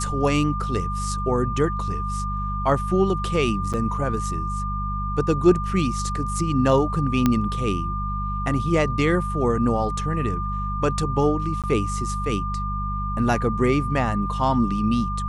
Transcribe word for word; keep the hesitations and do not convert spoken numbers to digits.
Twain Cliffs, or Dirt Cliffs, are full of caves and crevices, but the good priest could see no convenient cave, and he had therefore no alternative but to boldly face his fate, and like a brave man calmly meet